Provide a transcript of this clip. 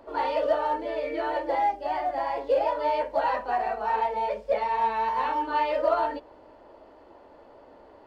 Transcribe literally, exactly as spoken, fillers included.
Моего миллионочка захилый папа порвались, а моего